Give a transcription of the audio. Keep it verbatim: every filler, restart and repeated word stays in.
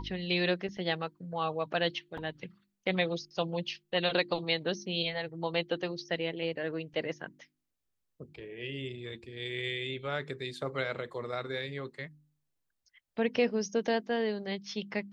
hecho un libro que se llama como Agua para Chocolate, que me gustó mucho. Te lo recomiendo si en algún momento te gustaría leer algo interesante. Ok, ¿de qué iba? ¿Qué te hizo pre- recordar de ahí o qué? Porque justo trata de una chica